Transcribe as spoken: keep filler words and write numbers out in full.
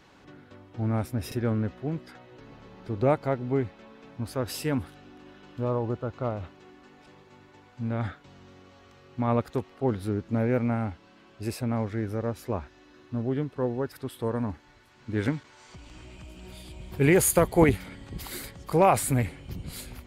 у нас населенный пункт. Туда как бы, ну совсем дорога такая. Да. Мало кто пользует. Наверное, здесь она уже и заросла. Но будем пробовать в ту сторону. Бежим. Лес такой классный.